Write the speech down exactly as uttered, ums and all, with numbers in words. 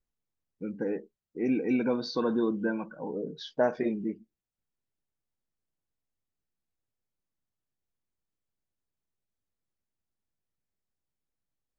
انت ايه ايه اللي إيه اللي جاب الصورة دي قدامك، او شفتها فين دي؟